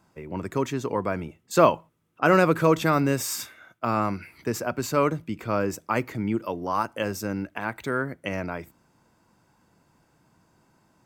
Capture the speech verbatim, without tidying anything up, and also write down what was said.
one of the coaches or by me. So I don't have a coach on this um, this episode because I commute a lot as an actor, and I